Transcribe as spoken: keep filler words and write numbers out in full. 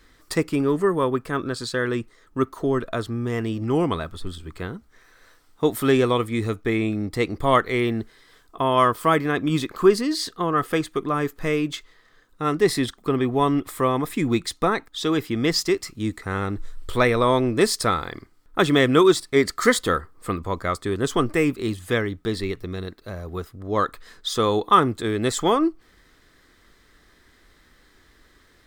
taking over while we can't necessarily record as many normal episodes as we can. Hopefully a lot of you have been taking part in our Friday night music quizzes on our Facebook Live page, and this is going to be one from a few weeks back, so if you missed it, you can play along this time. As you may have noticed, it's Krister from the podcast doing this one. Dave is very busy at the minute uh, with work, so I'm doing this one.